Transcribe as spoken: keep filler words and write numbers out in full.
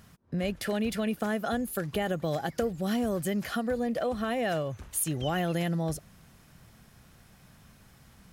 Make twenty twenty-five unforgettable at the Wilds in Cumberland, Ohio. See wild animals